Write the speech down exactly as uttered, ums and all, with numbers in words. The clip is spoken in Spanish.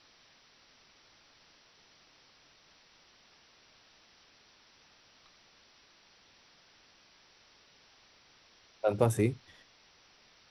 Tanto así.